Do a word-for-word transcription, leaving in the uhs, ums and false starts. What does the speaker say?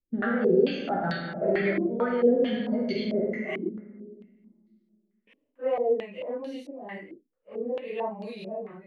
Realmente hermosísima. Es una película muy buena.